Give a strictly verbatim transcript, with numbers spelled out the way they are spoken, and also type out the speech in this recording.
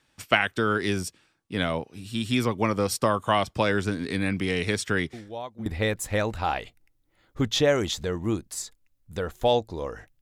factor is, you know, he he's like one of those star-crossed players in, in N B A history. Who walk with heads held high, who cherish their roots, their folklore,